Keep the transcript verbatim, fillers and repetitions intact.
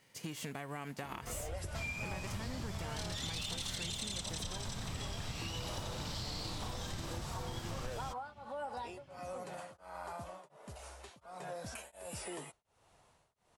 by Ram Dass. And by the time we were done, my frustration with this book.